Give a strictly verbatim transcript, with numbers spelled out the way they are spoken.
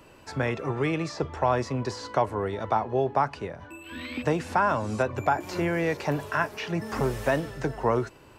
made a really surprising discovery about Wolbachia. They found that the bacteria can actually prevent the growth